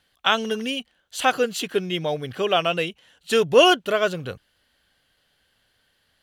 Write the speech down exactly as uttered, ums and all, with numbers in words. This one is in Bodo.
आं नोंनि साखोन-सिखोननि मावमिनखौ लानानै जोबोद रागा जोंदों!